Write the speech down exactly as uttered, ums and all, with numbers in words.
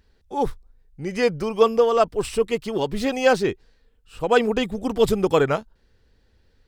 উফ, নিজের দুর্গন্ধওয়ালা পোষ্যকে কেউ অফিসে নিয়ে আসে? সবাই মোটেই কুকুর পছন্দ করে না।